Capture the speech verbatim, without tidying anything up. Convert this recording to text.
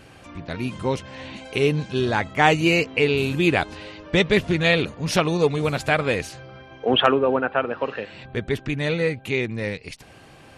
Hospitalicos en la calle Elvira. Pepe Espinel, un saludo, muy buenas tardes. Un saludo, buenas tardes, Jorge. Pepe Espinel, eh, que... Eh, está